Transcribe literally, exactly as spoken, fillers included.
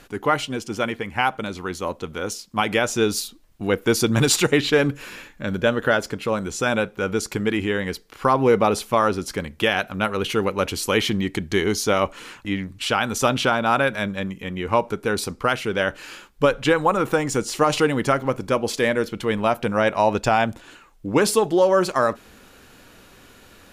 The question is, does anything happen as a result of this? My guess is with this administration and the Democrats controlling the Senate, uh, this committee hearing is probably about as far as it's going to get. I'm not really sure what legislation you could do. So you shine the sunshine on it and, and, and you hope that there's some pressure there. But Jim, one of the things that's frustrating, we talk about the double standards between left and right all the time. Whistleblowers are a